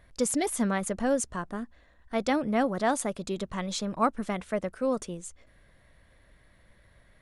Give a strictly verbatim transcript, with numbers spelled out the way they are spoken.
Dismiss him, I suppose, Papa. I don't know what else I could do to punish him or prevent further cruelties.